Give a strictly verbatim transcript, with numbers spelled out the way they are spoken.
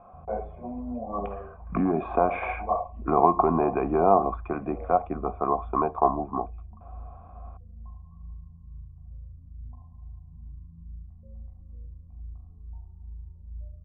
L'U S H le reconnaît d'ailleurs lorsqu'elle déclare qu'il va falloir se mettre en mouvement.